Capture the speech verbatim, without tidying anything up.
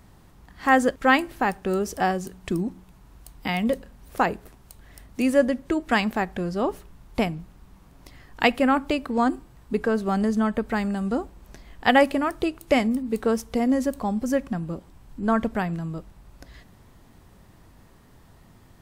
has prime factors as two and five. These are the two prime factors of ten. I cannot take one because one is not a prime number, and I cannot take ten because ten is a composite number, not a prime number.